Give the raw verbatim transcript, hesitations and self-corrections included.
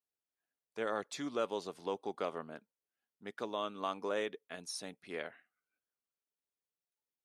There are two levels of local government: Miquelon-Langlade and Saint-Pierre.